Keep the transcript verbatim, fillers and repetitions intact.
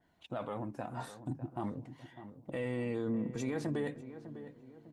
La pregunta. La pregunta. Eh, pues si quieres, empie-